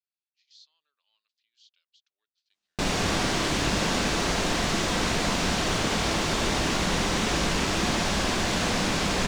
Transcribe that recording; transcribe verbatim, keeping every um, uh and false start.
She sauntered on a few steps toward the figure.